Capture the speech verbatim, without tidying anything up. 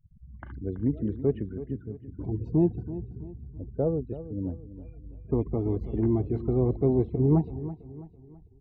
Возьмите листочек, записывайте. Объясняете? Отказываетесь принимать? Кто отказывается принимать? Я сказал, отказываюсь принимать.